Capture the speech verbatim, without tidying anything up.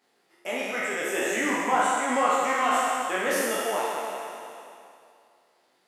Any preacher that says, you must, you must, you must, they're missing the point.